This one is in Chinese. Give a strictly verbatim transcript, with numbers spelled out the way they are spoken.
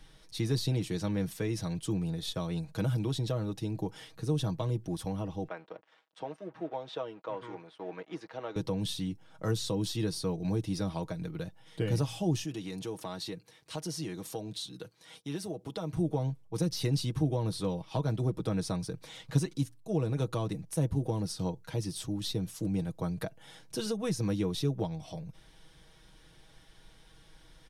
其实在心理学上面非常著名的效应，可能很多行销人都听过，可是我想帮你补充它的后半段。重复曝光效应告诉我们说，我们一直看到一个东西而熟悉的时候，我们会提升好感，对不对？对。可是后续的研究发现，它这是有一个峰值的，也就是我不断曝光，我在前期曝光的时候，好感度会不断的上升。可是，一过了那个高点，再曝光的时候，开始出现负面的观感。这就是为什么有些网红